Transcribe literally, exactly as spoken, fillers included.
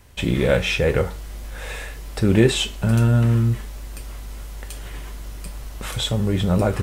uh, shader to this. Um, for some reason I like the